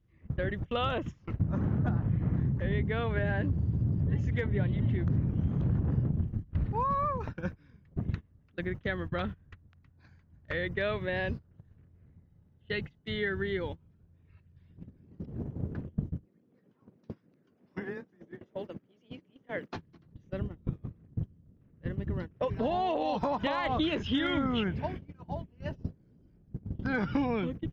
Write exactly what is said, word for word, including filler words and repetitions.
thirty plus. There you go, man. This is gonna be on YouTube. Woo! Look at the camera, bro. There you go, man. Shakespeare reel. Where is he, dude? Hold him. He's, he's, he's tired. Just let him run. Let him make a run. Oh, oh, oh Dad, he is huge. Dude. I told you to hold this. Dude.